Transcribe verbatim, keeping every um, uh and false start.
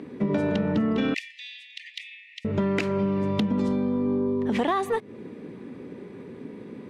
В разных